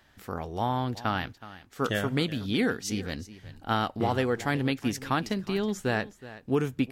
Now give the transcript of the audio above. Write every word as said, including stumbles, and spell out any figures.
for a long time, for, yeah. for maybe years even, uh, while they were trying to make these content deals that would have be-